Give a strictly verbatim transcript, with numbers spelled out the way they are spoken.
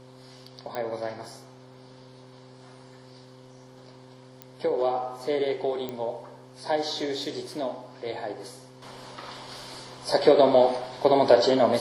おはようございます。今日は聖霊降臨後最終手術の礼拝です。先ほども子どもたちへのメッセージ